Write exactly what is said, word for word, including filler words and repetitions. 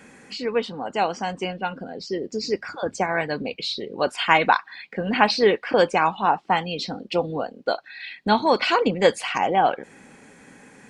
是为什么叫我上尖庄？可能是这是客家人的美食，我猜吧，可能它是客家话翻译成中文的。然后它里面的材料